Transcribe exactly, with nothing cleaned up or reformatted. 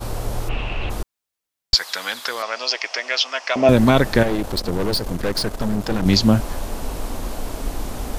Exactamente, o a menos de que tengas una cama de marca y pues te vuelves a comprar exactamente la misma.